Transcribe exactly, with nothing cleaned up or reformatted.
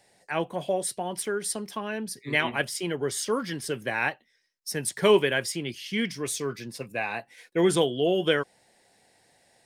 alcohol sponsors sometimes. Mm-hmm. Now I've seen a resurgence of that since COVID. I've seen a huge resurgence of that. There was a lull there